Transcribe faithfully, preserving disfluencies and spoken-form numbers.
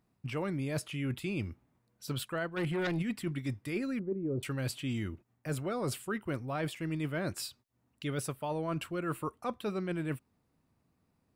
Join the S G U team. Subscribe right here on YouTube to get daily videos from S G U, as well as frequent live streaming events. Give us a follow on Twitter for up-to-the-minute information.